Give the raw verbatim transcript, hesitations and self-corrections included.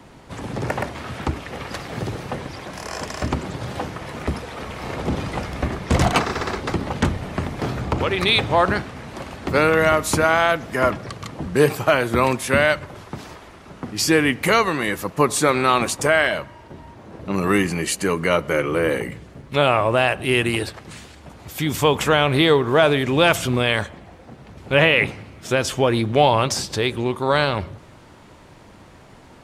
What do you need, partner? Feather outside, got bit by his own trap. He said he'd cover me if I put something on his tab. I'm the reason he's still got that leg. Oh, that idiot. A few folks around here would rather you'd left him there. But hey, if that's what he wants, take a look around.